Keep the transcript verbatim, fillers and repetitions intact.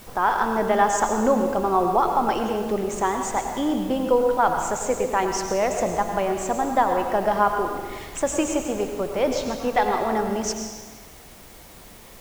Ta ang nadala sa unom ka mga wa pa mailhing tulisan sa e-bingo club sa City Times Square sa Dakbayan sa Mandawi kagahapon. Sa C C T V footage, makita nga unang mismo